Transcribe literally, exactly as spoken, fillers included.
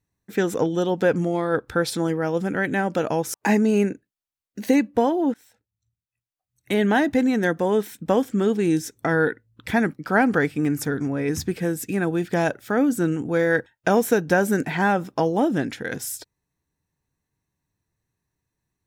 feels a little bit more personally relevant right now, but also, I mean, they both, in my opinion, they're both, both movies are kind of groundbreaking in certain ways because, you know, we've got Frozen where Elsa doesn't have a love interest.